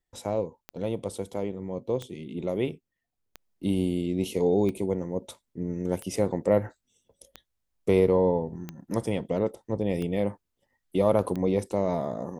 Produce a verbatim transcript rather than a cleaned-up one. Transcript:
pasado. El año pasado estaba viendo motos y, y la vi y dije, uy, qué buena moto, mm, la quisiera comprar, pero mm, no tenía plata, no tenía dinero. Y ahora como ya está